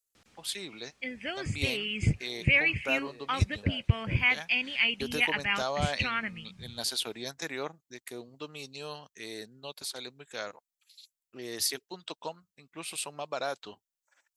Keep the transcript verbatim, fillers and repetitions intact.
posible In those también days, eh, very comprar un few of the dominio. people had ¿Ya? any Yo te idea about comentaba en, astronomy. en la asesoría anterior de que un dominio eh, no te sale muy caro. Eh, si es punto .com, incluso son más baratos.